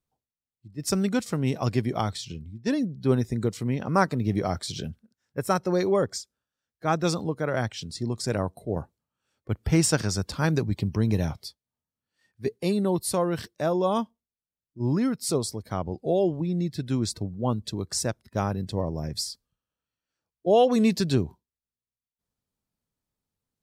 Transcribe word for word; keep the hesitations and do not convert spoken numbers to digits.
You did something good for me, I'll give you oxygen. You didn't do anything good for me, I'm not going to give you oxygen. That's not the way it works. God doesn't look at our actions. He looks at our core. But Pesach is a time that we can bring it out. Ve'eino tzarich ela lirtzos lekabel. All we need to do is to want to accept God into our lives. All we need to do.